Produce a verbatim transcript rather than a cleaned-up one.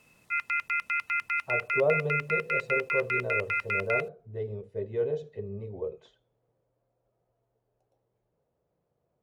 Actualmente es el coordinador general de inferiores en Newell's.